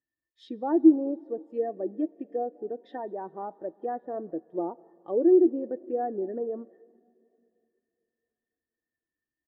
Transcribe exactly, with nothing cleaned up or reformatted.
शिवाजिने स्वस्य वैयक्तिकसुरक्षायाः प्रत्याशां दत्त्वा औरङ्गजेबस्य निर्णयं